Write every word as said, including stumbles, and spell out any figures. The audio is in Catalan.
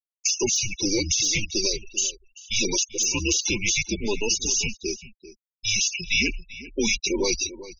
als ciutadans i ciutadanes i a les persones que visiten la nostra ciutat, hi estudien o hi treballen.